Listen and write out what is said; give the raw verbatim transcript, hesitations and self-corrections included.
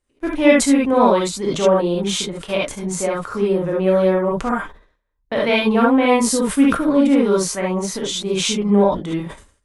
prepared to acknowledge that John Ames should have kept himself clear of Amelia Roper. But then young men so frequently do those things which they should not do.